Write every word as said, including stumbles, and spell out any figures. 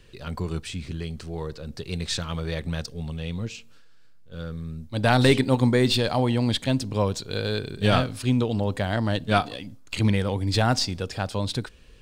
aan corruptie gelinkt wordt en te innig samenwerkt met ondernemers. Um, maar daar leek het nog een beetje oude jongens krentenbrood, uh, ja. uh, vrienden onder elkaar. Maar ja. criminele organisatie, dat gaat wel een stuk